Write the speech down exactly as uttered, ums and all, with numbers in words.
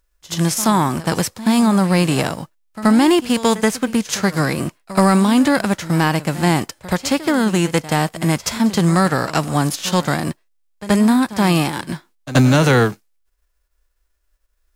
in a song that was playing on the radio. For many people, this would be triggering, a reminder of a traumatic event, particularly the death and attempted murder of one's children. But not Diane. Another